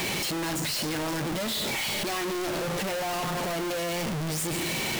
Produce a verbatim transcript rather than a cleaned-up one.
bir şey olabilir. Yani opera, bale, müzik